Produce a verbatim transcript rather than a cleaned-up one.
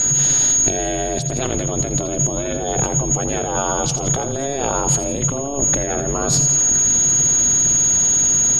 Eh, especialmente contento de poder eh, acompañar a su alcalde, a Federico, que además